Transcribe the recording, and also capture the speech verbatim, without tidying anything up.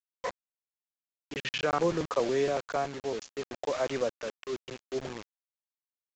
Ijambo n'Umwuka Wera kandi bose uko ari batatu ni umwe.